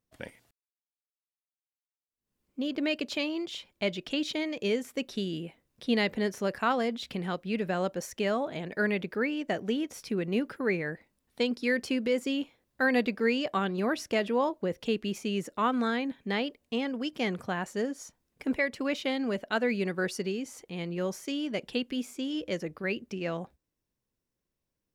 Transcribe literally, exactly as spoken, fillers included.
Need to make a change? Education is the key. Kenai Peninsula College can help you develop a skill and earn a degree that leads to a new career. Think you're too busy? Earn a degree on your schedule with K P C's online, night, and weekend classes. Compare tuition with other universities, and you'll see that K P C is a great deal.